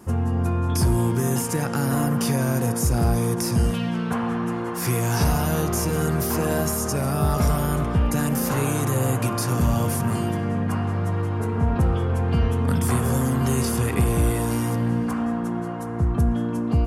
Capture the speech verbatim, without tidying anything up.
Du bist der Anker der Zeiten, wir halten fest daran, dein Friede gibt Hoffnung und wir wollen dich verehren.